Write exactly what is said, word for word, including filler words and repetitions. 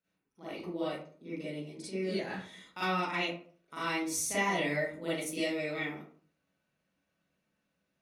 like what you're getting into. Yeah. Uh, I I'm sadder when it's the other way around.